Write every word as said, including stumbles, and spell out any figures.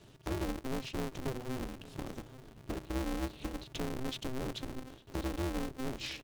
I don't wish you to go on, Father, like you might hate to Mister Milton, that I do not wish.